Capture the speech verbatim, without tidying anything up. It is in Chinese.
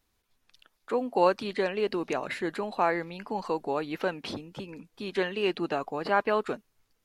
中国地震烈度表是中华人民共和国一份评定地震烈度的国家标准。